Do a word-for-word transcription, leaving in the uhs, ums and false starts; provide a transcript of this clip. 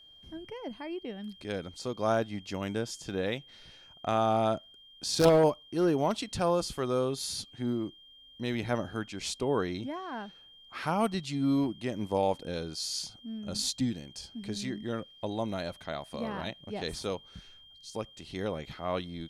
I'm good. How are you doing? Good. I'm so glad you joined us today. Uh, so, Ilya, why don't you tell us, for those who maybe haven't heard your story, yeah, how did you get involved as mm. a student? Because mm-hmm. you're, you're an alumni of Chi Alpha, yeah. right? Okay, yes. So I'd just like to hear like how you